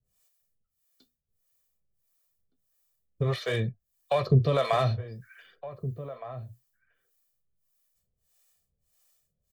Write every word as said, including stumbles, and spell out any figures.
تروح فين؟ اوعى تكون طالع معاها.